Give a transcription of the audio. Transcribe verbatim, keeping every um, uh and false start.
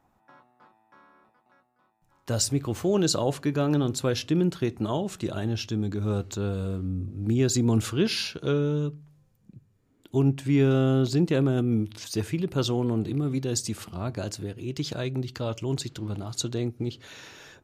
Das Mikrofon ist aufgegangen und zwei Stimmen treten auf. Die eine Stimme gehört äh, mir, Simon Frisch. Äh, und wir sind ja immer sehr viele Personen und immer wieder ist die Frage, als wer rede ich eigentlich gerade? Lohnt sich darüber nachzudenken. Ich